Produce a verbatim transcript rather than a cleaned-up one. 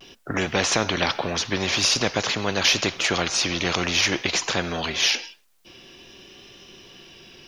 Le bassin de l'Arconce bénéficie d'un patrimoine architectural civil et religieux extrêmement riche.